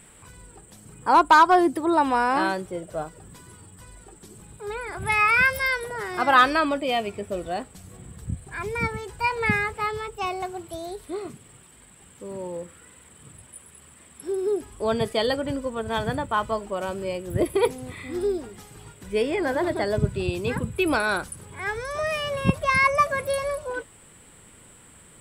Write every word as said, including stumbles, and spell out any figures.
அம்மா பாப்பா வித்து போடலாமா? ஆ சரிப்பா. அப்புறம் அண்ணா மட்டும் ஏன் விற்க சொல்ற? அண்ணா வித்தா நான் தாமா செல்லக்குட்டி. ஓ உன்னை செல்லக்குட்டின்னு கூப்பிடுறதுனால தானே பாப்பாவுக்கு பொறாமையாகுது. ஜெயனை தானே செல்லக்குட்டி, நீ குட்டிமா.